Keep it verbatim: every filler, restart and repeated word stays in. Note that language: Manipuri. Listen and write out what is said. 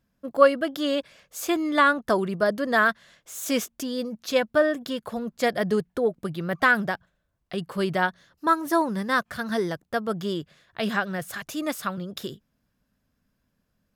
ꯂꯝꯀꯣꯏꯕꯒꯤ ꯁꯤꯟ ꯂꯥꯡ ꯇꯧꯔꯤꯕ ꯑꯗꯨꯅ ꯁꯤꯁꯇꯤꯟ ꯆꯦꯄꯜꯒꯤ ꯈꯣꯡꯆꯠ ꯑꯗꯨ ꯇꯣꯛꯄꯒꯤ ꯃꯇꯥꯡꯗ ꯑꯩꯈꯣꯏꯗ ꯃꯥꯡꯖꯧꯅꯅ ꯈꯪꯍꯜꯂꯛꯇꯕꯒꯤ ꯑꯩꯍꯥꯛꯅ ꯁꯥꯊꯤꯅ ꯁꯥꯎꯅꯤꯡꯈꯤ ꯫